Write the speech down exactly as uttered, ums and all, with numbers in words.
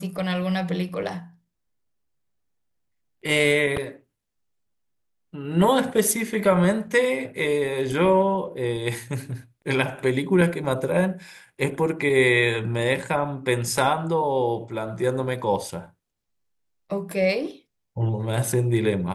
Sí, con alguna película. Eh, no específicamente, eh, yo eh, en las películas que me atraen es porque me dejan pensando o planteándome cosas, Ok. o me hacen dilemas.